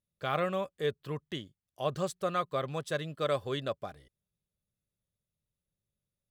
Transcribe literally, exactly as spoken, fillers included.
କାରଣ ଏ ତ୍ରୁଟି ଅଧସ୍ତନ କର୍ମଚାରୀଙ୍କର ହୋଇ ନ ପାରେ ।